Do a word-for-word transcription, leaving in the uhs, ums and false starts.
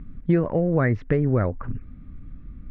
You'll always be welcome.